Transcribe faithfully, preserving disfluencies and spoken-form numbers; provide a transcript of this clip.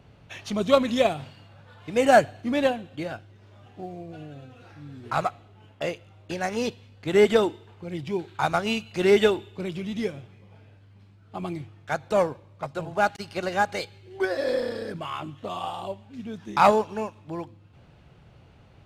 Si Mazua sama dia. Di Medan? Di Medan. Dia. Oh. Iya. Ama, eh, inangi gerejo. Gerejo. Amangi gerejo. Gerejo di dia. Amangi. Kantor, kantor bupati Kelegate. Be, mantap. Itu teh. Au nu buluk